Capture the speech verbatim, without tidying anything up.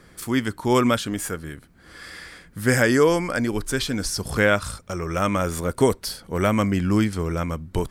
רפואי וכל מה שמסביב. והיום אני רוצה שנשוחח על עולם ההזרקות, עולם המילוי ועולם הבוט.